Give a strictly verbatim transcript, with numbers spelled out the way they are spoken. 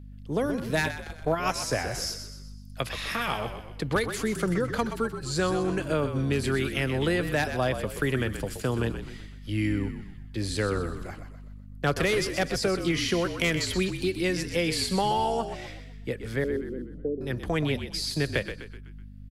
Learn that process of how to break free from your comfort zone of misery and live that life of freedom and fulfillment you deserve. Now, today's episode is short and sweet. It is a small yet very important and poignant snippet